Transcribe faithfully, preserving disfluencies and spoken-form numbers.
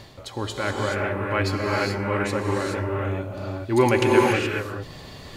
It's horseback riding, bicycle riding, motorcycle riding. Uh, it will make a difference.